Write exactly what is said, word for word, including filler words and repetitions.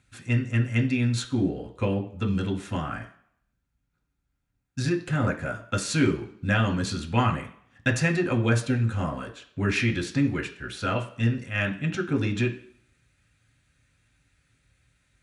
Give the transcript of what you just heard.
in an Indian school called the Middle Phi. Zitkalika, a Sioux, now Missus Bonney, attended a Western college where she distinguished herself in an intercollegiate